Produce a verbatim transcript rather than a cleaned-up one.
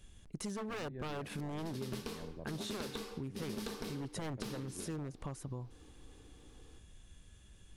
It is a word borrowed from the Indian, and should, we think, be returned to them as soon as possible.